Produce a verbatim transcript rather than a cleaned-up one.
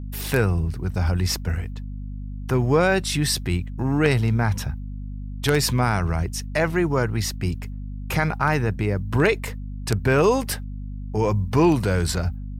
filled with the Holy Spirit. The words you speak really matter. Joyce Meyer writes, every word we speak can either be a brick to build or a bulldozer